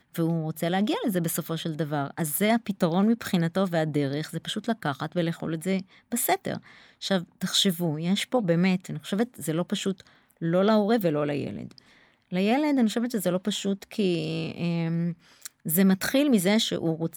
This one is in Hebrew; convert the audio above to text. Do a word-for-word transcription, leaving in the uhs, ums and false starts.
והוא רוצה להגיע לזה בסופו של דבר. אז זה הפתרון מבחינתו והדרך, זה פשוט לקחת ולאכול את זה בסתר. עכשיו, תחשבו, יש פה באמת, אני חושבת, זה לא פשוט לא להורה ולא לילד. לילד, אני חושבת שזה לא פשוט, כי אה, זה מתחיל מזה שהוא רוצ,